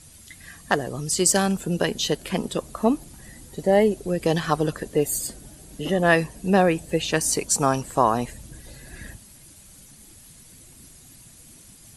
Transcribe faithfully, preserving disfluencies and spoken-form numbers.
Hello, I'm Suzanne from boat shed kent dot com. Today we're going to have a look at this Jeanneau Merry Fisher six nine five.